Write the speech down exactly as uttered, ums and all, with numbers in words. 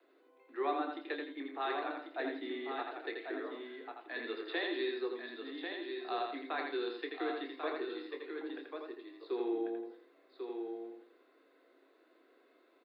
dramatically impact I T architecture, and those changes obviously uh, impact the security strategies. So, so